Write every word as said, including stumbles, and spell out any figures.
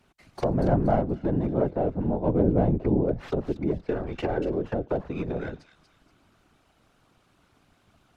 کاملا مربوط به نگاه طرف مقابل و اینکه او احساس بی‌احترامی کرده باشد بستگی دارد.